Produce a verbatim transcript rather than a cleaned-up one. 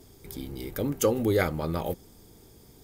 建議。咁總會有人問下我